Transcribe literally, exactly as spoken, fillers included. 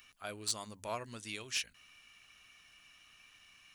I was on the bottom of the ocean.